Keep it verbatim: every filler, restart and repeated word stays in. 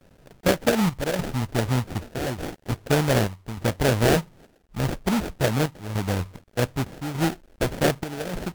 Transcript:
Qualquer empréstimo que a gente faz, a Câmara tem que aprovar, mas principalmente, Roberto, é preciso passar pelo S